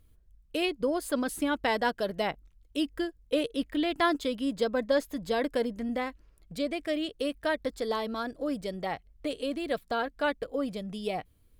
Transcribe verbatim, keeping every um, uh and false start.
एह् दो समस्यां पैदा करदा ऐ, इक, एह् इक्कले ढांचे गी जबरदस्त जड़ करी दिंदा ऐ, जेह्‌दे करी एह् घट्ट चलाएमान होई जंदा ऐ ते एह्‌दी रफ्तार घट्ट होई जंदी ऐ।